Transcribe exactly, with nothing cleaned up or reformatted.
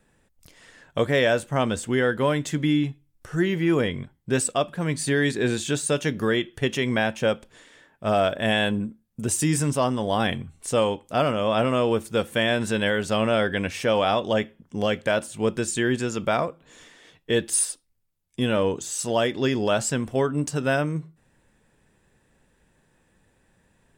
Okay, as promised, we are going to be previewing this upcoming series. It is just such a great pitching matchup, uh, and the season's on the line. So I don't know. I don't know if the fans in Arizona are going to show out like like that's what this series is about. It's, you know, slightly less important to them.